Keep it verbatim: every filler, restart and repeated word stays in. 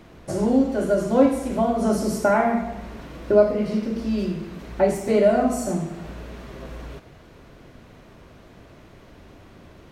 Das lutas, das noites que vão nos assustar, eu acredito que a esperança